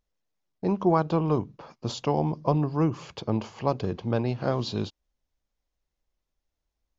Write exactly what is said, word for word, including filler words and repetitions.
In Guadeloupe, the storm unroofed and flooded many houses.